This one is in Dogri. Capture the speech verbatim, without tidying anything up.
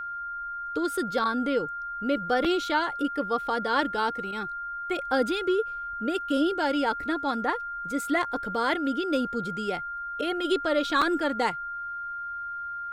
तुस जानदे ओ में ब'रें शा इक वफादार गाह्क रेहां, ते अजें बी में केईं बारी आखना पौंदा ऐ जिसलै अखबार मिगी नेईं पुजदी ऐ। एह् मिगी परेशान करदा ऐ।